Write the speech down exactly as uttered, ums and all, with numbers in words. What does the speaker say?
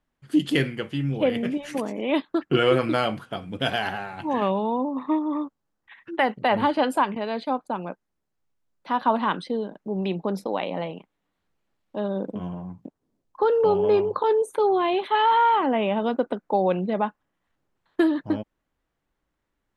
พี่เคนกับพี่หมวย เห็นพี่หมวย แล้วก็ทำหน้าขำๆ โหแต่แต่ถ้าฉันสั่งฉันจะชอบสั่งแบบถ้าเขาถามชื่อบุ๋มบิ๋มคนสวยอะไรเงี้ยเอออ๋อคุณอ๋อบุ๋มบิ๋มคนสวยค่ะอะไรเงี้ยเขาก็จะตะโกนใช่ปะ อ๋อ